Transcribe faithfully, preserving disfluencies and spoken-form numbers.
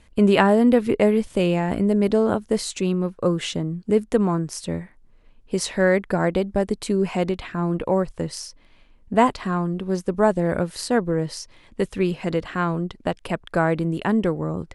In the island of Erythea, in the middle of the stream of ocean, lived the monster, his herd guarded by the two-headed hound Orthus. That hound was the brother of Cerberus, the three-headed hound that kept guard in the underworld.